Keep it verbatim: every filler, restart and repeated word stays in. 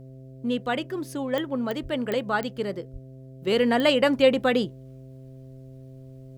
நீ படிக்கும் சூழல் உன் மதிப்பெண்களை பாதிக்கிறது. வேறு நல்ல இடம் தேடி படி.